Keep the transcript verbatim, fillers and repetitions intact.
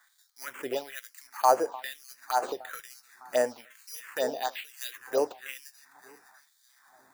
Once again, we have a composite fin with a plastic coating, and the fin actually has built-in